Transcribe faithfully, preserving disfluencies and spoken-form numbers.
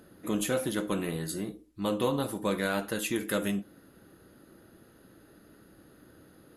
Per i concerti giapponesi, Madonna fu pagata circa venti